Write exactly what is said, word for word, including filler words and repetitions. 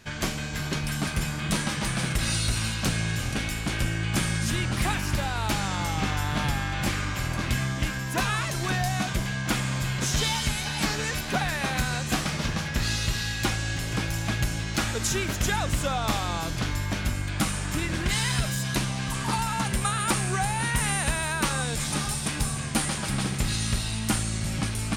Chief Joseph, he lives on my ranch.